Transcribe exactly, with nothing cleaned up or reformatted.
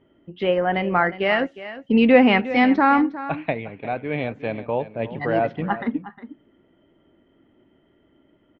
Jalen and Marcus. Can you do a handstand, Tom? I cannot do a handstand, Nicole. Thank you for asking.